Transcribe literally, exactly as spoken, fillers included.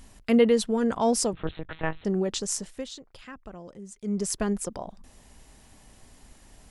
and it is one also for success in which a sufficient capital is indispensable.